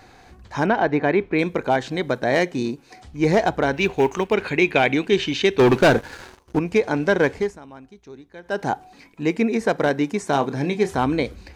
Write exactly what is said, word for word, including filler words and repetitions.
थाना अधिकारी प्रेम प्रकाश ने बताया कि यह अपराधी होटलों पर खड़ी गाड़ियों के शीशे तोड़कर उनके अंदर रखे सामान की चोरी करता था, लेकिन इस अपराधी की सावधानी के सामने